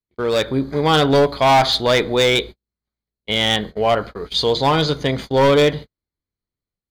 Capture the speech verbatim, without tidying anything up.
for like we, we want a low cost, lightweight, and waterproof. So as long as the thing floated